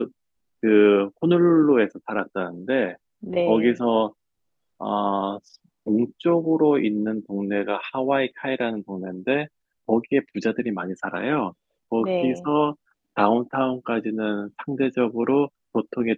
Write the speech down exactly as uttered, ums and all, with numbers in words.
그 호놀룰루에서 살았었는데 네. 거기서 어, 동쪽으로 있는 동네가 하와이 카이라는 동네인데 거기에 부자들이 많이 살아요. 네. 거기서 다운타운까지는 상대적으로 교통의